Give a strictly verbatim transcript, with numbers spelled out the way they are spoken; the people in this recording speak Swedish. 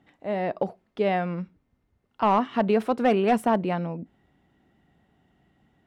Eh, och eh, ja, hade jag fått välja så hade jag nog